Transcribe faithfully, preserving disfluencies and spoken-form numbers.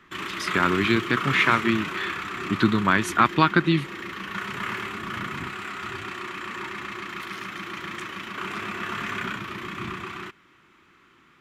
Cara, hoje até com chave e tudo mais. A placa de...